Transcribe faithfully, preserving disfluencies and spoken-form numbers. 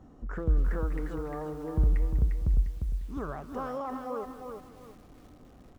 Cream cookies are all good. You're a damn